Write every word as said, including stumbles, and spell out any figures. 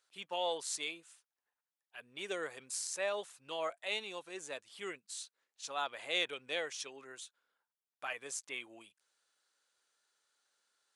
keep all safe, and neither himself nor any of his adherents shall have a head on their shoulders by this day week.